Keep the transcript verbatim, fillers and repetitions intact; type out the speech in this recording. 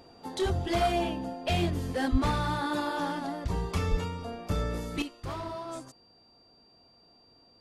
to play in the mud.